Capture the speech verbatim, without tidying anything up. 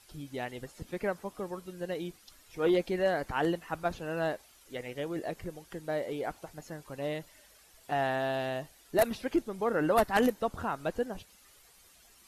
اكيد يعني. بس الفكره بفكر برضو ان انا ايه شويه كده اتعلم حبه، عشان انا يعني غاوي الاكل. ممكن بقى ايه افتح مثلا قناه آه لا مش فكره من بره، اللي هو اتعلم طبخ عامه، عشان